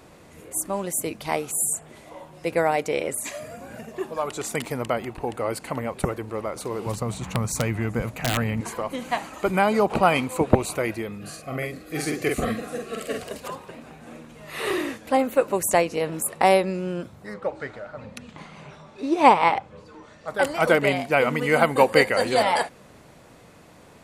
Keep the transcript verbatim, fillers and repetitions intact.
Smaller suitcase, bigger ideas. Well, I was just thinking about you poor guys coming up to Edinburgh, that's all it was. I was just trying to save you a bit of carrying stuff. Yeah. But now you're playing football stadiums. I mean, is it different? Playing football stadiums. Um, You've got bigger, haven't you? Yeah. I don't, I don't mean, no, I mean, you haven't got bigger. Yeah.